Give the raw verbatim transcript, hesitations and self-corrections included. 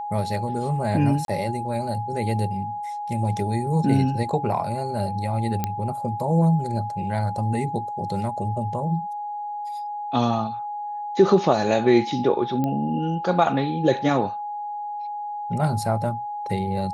rồi sẽ có đứa mà nó Ừ. sẽ liên quan là vấn đề gia đình, nhưng mà chủ yếu thì Ừ. tôi thấy cốt lõi á là do gia đình của nó không tốt á, nên là thành ra là tâm lý của, của tụi nó cũng không tốt. Ờ, chứ không phải là về trình độ chúng các bạn ấy lệch nhau à? Nó làm sao ta, thì